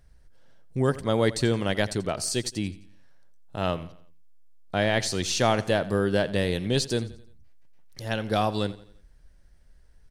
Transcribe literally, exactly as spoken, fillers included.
worked my way to them, and I got to about sixty. Um, I actually shot at that bird that day and missed him. Had him gobbling.